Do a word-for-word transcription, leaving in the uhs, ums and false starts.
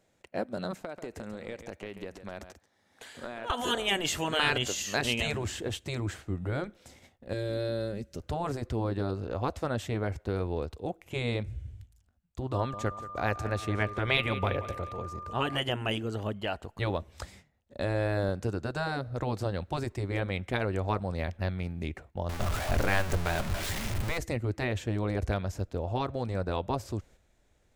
Ebben nem feltétlenül értek egyet, mert... mert ha van ilyen is, van olyan is. Mert stílus, stílus függő. Uh, itt a torzító, hogy a hatvanas évektől volt oké. Okay. Tudom, csak hetvenes évektől miért jobban jöttek a torzítók. Ahogy legyen már igaz, hagyjátok. Jó van. Uh, Rhodes nagyon pozitív élmény, kár, hogy a harmóniák nem mindig vannak rendben. Vész nélkül teljesen jól értelmezhető a harmónia, de a basszus